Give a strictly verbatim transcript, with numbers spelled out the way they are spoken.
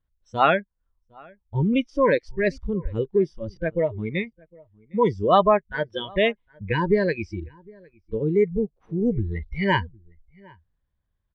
Sir, Amritsar এক্সপ্ৰেছখন ভালকৈ চোৱা-চিতা কৰা হয়নে? মই যোৱাবাৰ তাত যাওঁতে গা বেয়া লাগিছিল। টয়লেটবোৰ খুব লেতেৰা।